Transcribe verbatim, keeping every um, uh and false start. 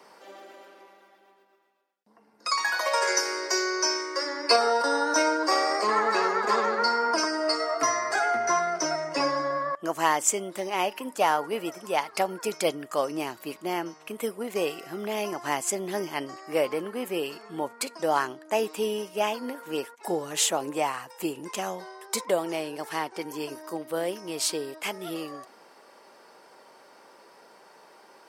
Ngọc Hà xin thân ái kính chào quý vị thính giả trong chương trình Cội Nhạc Việt Nam. Kính thưa quý vị, hôm nay Ngọc Hà xin hân hạnh gửi đến quý vị một trích đoạn Tây Thi Gái Nước Việt của soạn giả Viễn Châu. Trích đoạn này Ngọc Hà trình diễn cùng với nghệ sĩ Thanh Hiền.